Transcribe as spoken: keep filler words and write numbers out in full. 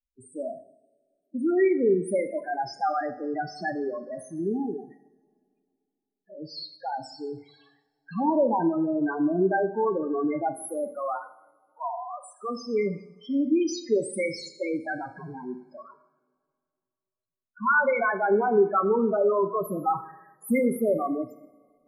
先生、ずいぶん生徒から慕われていらっしゃるようですね。しかし、彼らのような問題行動の目立つ生徒は、もう少し厳しく接していただかないと。彼らが何か問題を起こせば、先生はもう